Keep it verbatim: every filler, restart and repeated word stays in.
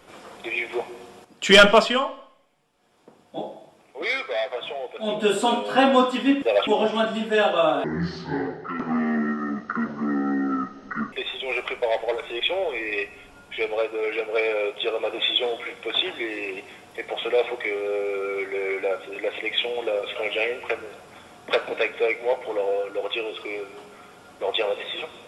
De vive voix. Tu es impatient? Oh. Oui, bah impatient. On te sent très motivé pour rejoindre l'hiver. Euh... Décision que j'ai prise par rapport à la sélection et j'aimerais j'aimerais tirer ma décision au plus vite possible et, et pour cela il faut que le, la, la sélection, la sélection algérienne prenne, prenne contact avec moi pour leur, leur dire ce que leur dire ma décision.